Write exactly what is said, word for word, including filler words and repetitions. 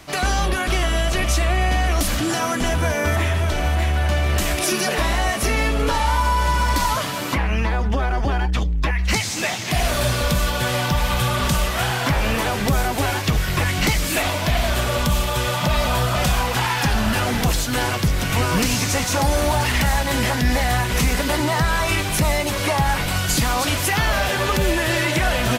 좋아하는 하나 그건 다 나일 테니까 차원이 다른 문을 열고